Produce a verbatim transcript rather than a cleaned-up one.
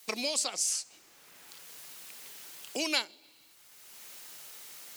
hermosas. Una,